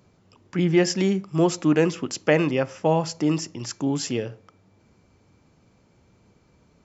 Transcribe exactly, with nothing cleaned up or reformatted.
previously most students would spend their four stints in schools here